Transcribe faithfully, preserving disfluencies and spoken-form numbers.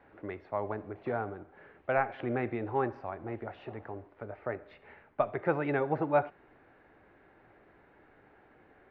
for me, so I went with German. But actually, maybe in hindsight, maybe I should have gone for the French. But because, you know, it wasn't working.